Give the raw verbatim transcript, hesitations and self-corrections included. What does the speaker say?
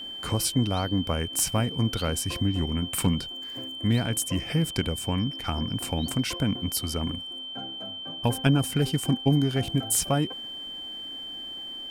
Kosten lagen bei zweiunddreißig Millionen Pfund. Mehr als die Hälfte davon kam in Form von Spenden zusammen. Auf einer Fläche von umgerechnet zwei